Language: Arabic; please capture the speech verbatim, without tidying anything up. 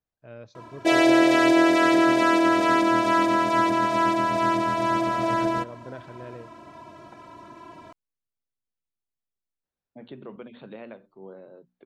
آه سبورت يعني ربنا يخليها لي. اكيد ربنا يخليها لك وت...